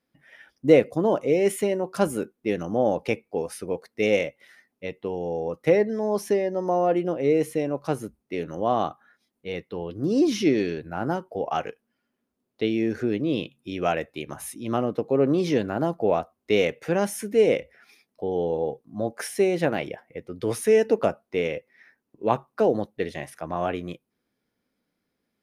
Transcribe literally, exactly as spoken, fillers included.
で、この衛星の数っていうのも結構すごくて、えっと、天王星の周りの衛星の数っていうのは、えっと、にじゅうななこあるっていうふうに言われています。今のところにじゅうななこあって、プラスで、こう、木星じゃないや、えっと、土星とかって輪っかを持ってるじゃないですか、周りに。